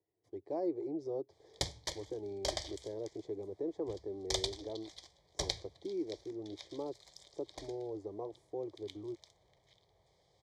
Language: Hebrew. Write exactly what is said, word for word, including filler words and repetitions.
אפריקאי, ועם זאת, כמו שאני מתאר לעצמי שגם אתם שמעתם, גם צרפתי, ואפילו נשמע קצת כמו זמר פולק ובלוז.